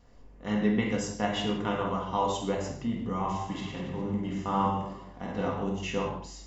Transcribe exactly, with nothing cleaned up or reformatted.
And they make a special kind of a house recipe broth which can only be found at their own shops.